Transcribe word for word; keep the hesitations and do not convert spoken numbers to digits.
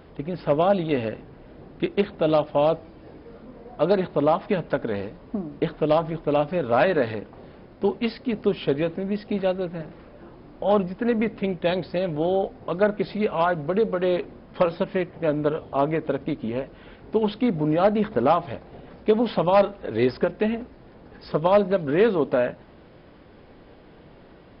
लेकिन सवाल ये है कि इख्तलाफात अगर इख्तलाफ की हद तक रहे, इख्तलाफ इख्तलाफ राय रहे, तो इसकी तो शरीयत में भी इसकी इजाज़त है। और जितने भी थिंक टैंक्स हैं वो अगर किसी आज बड़े बड़े फलसफे के अंदर आगे तरक्की की है तो उसकी बुनियादी इख्तलाफ है कि वो सवाल रेज करते हैं। सवाल जब रेज होता है